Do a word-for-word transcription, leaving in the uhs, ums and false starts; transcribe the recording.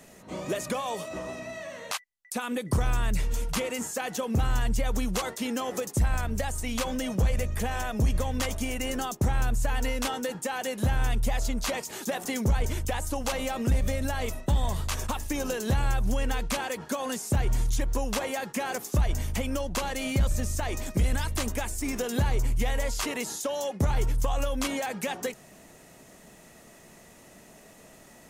Let's go. Time to grind, get inside your mind. Yeah, we working overtime, that's the only way to climb. We gon' make it in our prime, signing on the dotted line. Cashing checks left and right, that's the way I'm living life. Uh, I feel alive when I got a goal in sight. Chip away, I gotta fight, ain't nobody else in sight. Man, I think I see the light, yeah, that shit is so bright. Follow me, I got the